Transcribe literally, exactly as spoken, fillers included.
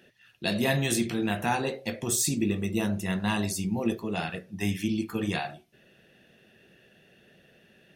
La diagnosi prenatale è possibile mediante analisi molecolare dei villi coriali.